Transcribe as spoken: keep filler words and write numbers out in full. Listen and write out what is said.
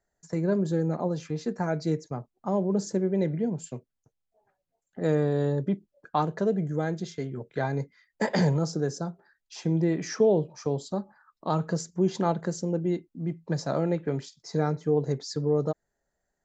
Instagram üzerinden alışverişi tercih etmem. Ama bunun sebebi ne biliyor musun? Ee, bir arkada bir güvence şey yok. Yani nasıl desem, şimdi şu olmuş olsa, arkası bu işin arkasında bir, bir mesela örnek veriyorum, işte Trendyol, hepsi burada.